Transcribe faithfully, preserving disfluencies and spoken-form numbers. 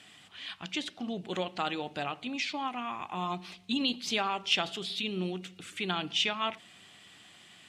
Acest club Rotary Opera Timișoara a inițiat și a susținut financiar